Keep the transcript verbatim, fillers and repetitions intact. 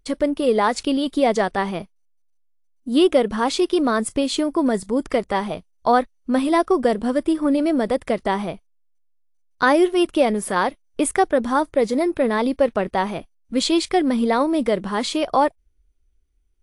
लचीलापन के इलाज के लिए किया जाता है। ये गर्भाशय की मांसपेशियों को मजबूत करता है और महिला को गर्भवती होने में मदद करता है। आयुर्वेद के अनुसार इसका प्रभाव प्रजनन प्रणाली पर पड़ता है, विशेषकर महिलाओं में गर्भाशय और